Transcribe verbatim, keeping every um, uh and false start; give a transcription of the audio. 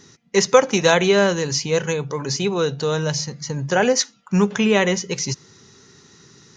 Es partidaria del cierre progresivo de todas las centrales nucleares existentes.